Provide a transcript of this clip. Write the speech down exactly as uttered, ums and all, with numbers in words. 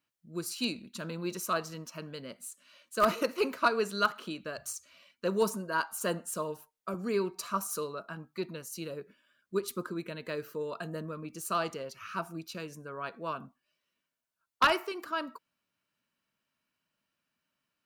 was huge. I mean, we decided in ten minutes. So I think I was lucky that there wasn't that sense of a real tussle and goodness, you know, which book are we going to go for? And then when we decided, have we chosen the right one? I think I'm